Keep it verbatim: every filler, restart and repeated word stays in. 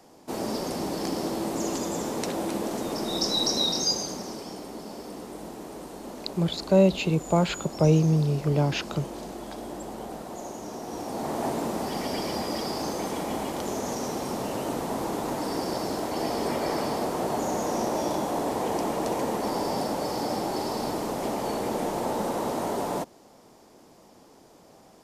Морская черепашка по имени Юляшка.